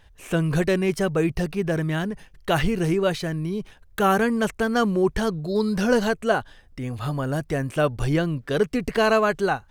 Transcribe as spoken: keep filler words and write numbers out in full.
संघटनेच्या बैठकीदरम्यान काही रहिवाशांनी कारण नसताना मोठा गोंधळ घातला तेव्हा मला त्यांचा भयंकर तिटकारा वाटला.